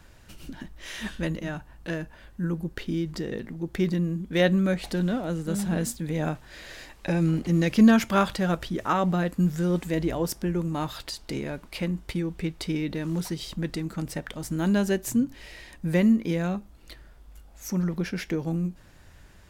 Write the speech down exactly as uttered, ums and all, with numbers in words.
wenn er äh, Logopäde, Logopädin werden möchte. Ne? Also das mhm. heißt, wer ähm, in der Kindersprachtherapie arbeiten wird, wer die Ausbildung macht, der kennt P O P T, der muss sich mit dem Konzept auseinandersetzen, wenn er phonologische Störungen